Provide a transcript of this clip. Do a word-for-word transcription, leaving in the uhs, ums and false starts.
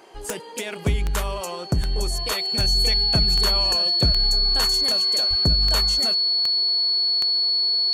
За первый год успех нас всех там ждет. Точно ждет, точно.